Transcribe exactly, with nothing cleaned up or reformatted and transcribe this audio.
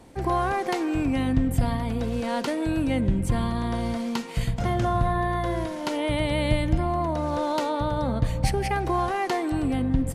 等人在呀，等人在，来来。